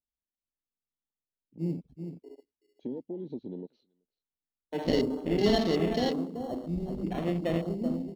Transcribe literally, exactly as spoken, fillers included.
Cinépolis o Cinemex.